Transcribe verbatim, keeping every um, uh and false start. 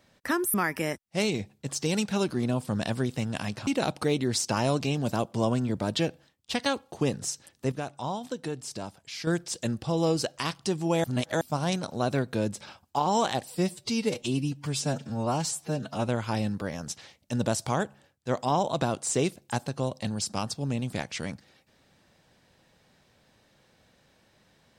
Come Market. Hey, it's Danny Pellegrino from Everything Icon. Need to upgrade your style game without blowing your budget? Check out Quince. They've got all the good stuff, shirts and polos, activewear, and fine leather goods, all at fifty to eighty percent less than other high-end brands. And the best part? They're all about safe, ethical, and responsible manufacturing.